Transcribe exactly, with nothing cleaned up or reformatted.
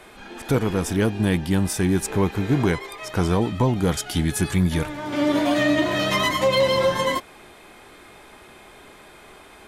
Второразрядный агент советского ка гэ бэ, сказал болгарский вице-премьер.